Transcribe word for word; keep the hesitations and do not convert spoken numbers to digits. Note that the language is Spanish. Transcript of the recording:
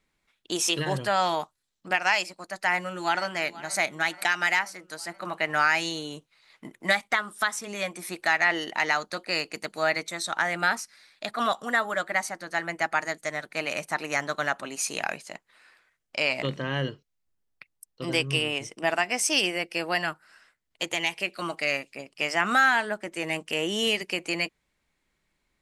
Y si Claro. justo, ¿verdad? Y si justo estás en un lugar donde, no sé, no hay cámaras, entonces como que no hay, no es tan fácil identificar al, al auto que, que te puede haber hecho eso. Además, es como una burocracia totalmente aparte de tener que le- estar lidiando con la policía, ¿viste? Em, Total, de que, totalmente. ¿verdad que sí? De que, bueno, eh, tenés que como que, que, que llamarlos, que tienen que ir, que tienen